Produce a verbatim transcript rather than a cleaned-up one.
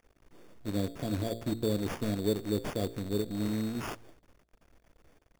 you know, kind of help people understand what it looks like and what it means.